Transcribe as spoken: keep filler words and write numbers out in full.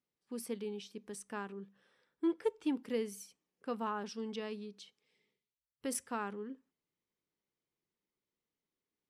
spuse liniștit pescarul. În cât timp crezi că va ajunge aici? Pescarul